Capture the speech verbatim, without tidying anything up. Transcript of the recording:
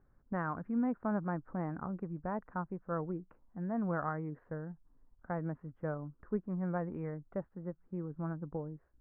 "Now, if you make fun of my plan, I'll give you bad coffee for a week, and then where are you, sir?" cried Missus Joe, tweaking him by the ear just as if he was one of the boys.